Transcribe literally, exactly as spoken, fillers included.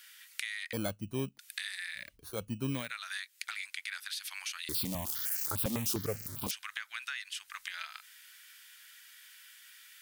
que la actitud, eh, su actitud no era la de alguien que quiere hacerse famoso allí, sino hacerlo en su pro- por su propia cuenta y en su propia